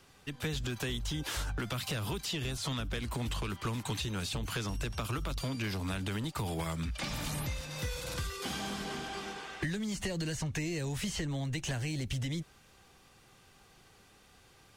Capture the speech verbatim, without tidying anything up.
Dépêche de Tahiti, le parquet a retiré son appel contre le plan de continuation présenté par le patron du journal Dominique Auroy. Le ministère de la Santé a officiellement déclaré l'épidémie